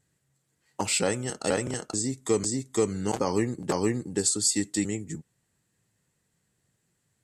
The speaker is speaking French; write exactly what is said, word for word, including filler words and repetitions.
Enshagne a été choisi comme nom par une des sociétés économiques du Bourg.